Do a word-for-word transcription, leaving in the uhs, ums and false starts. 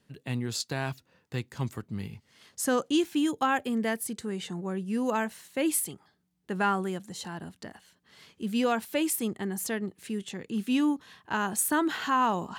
and your staff, they comfort me. So if you are in that situation where you are facing the valley of the shadow of death, if you are facing an uncertain future, if you uh, somehow